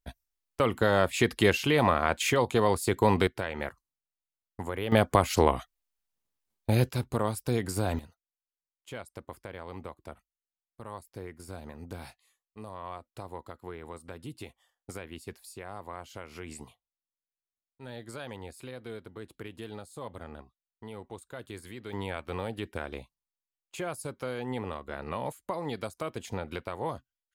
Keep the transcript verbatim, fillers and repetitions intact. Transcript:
Только в щитке шлема отщелкивал секунды таймер. Время пошло. «Это просто экзамен», — часто повторял им доктор. «Просто экзамен, да. Но от того, как вы его сдадите, зависит вся ваша жизнь». На экзамене следует быть предельно собранным, не упускать из виду ни одной детали. Час — это немного, но вполне достаточно для того,